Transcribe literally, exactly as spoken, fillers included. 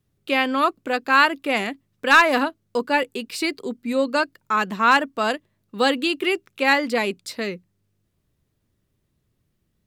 कैनोक प्रकारकेँ प्रायः ओकर इच्छित उपयोगक आधार पर वर्गीकृत कयल जाइत छै।